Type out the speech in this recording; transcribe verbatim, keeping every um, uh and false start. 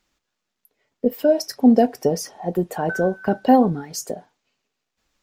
The first conductors had the title "Kapellmeister".